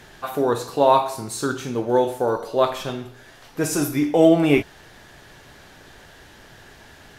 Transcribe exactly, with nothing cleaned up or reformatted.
Forest clocks and searching the world for our collection. This is the only